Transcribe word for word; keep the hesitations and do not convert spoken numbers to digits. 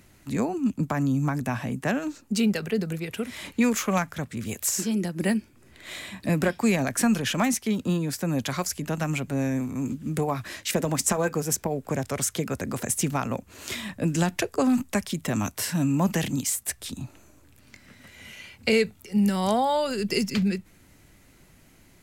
Pani Magda Hejdel. Dzień dobry, dobry wieczór. I Urszula Kropiwiec. Dzień dobry. Brakuje Aleksandry Szymańskiej i Justyny Czachowskiej. Dodam, żeby była świadomość całego zespołu kuratorskiego tego festiwalu. Dlaczego taki temat modernistki? No...